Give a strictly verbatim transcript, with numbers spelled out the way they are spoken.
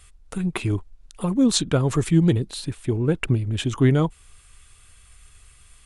Thank you. I will sit down for a few minutes, if you'll let me, Missus Greenow.